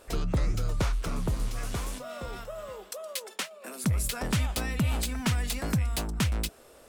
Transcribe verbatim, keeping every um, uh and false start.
Elas gostam de baile de marginal.